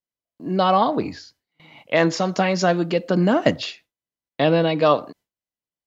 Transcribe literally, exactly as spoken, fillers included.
Not always. And sometimes I would get the nudge, and then I go